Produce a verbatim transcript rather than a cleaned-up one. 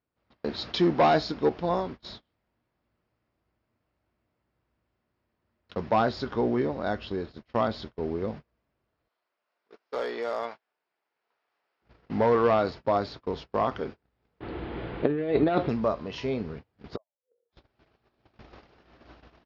It's two bicycle pumps. A bicycle wheel. Actually, it's a tricycle wheel. With a uh, motorized bicycle sprocket. And it ain't nothing but machinery. It's